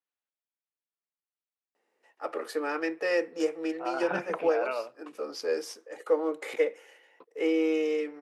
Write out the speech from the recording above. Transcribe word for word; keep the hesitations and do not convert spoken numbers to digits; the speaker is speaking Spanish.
aproximadamente diez mil millones ah, de juegos. Claro. Entonces es como que... Eh,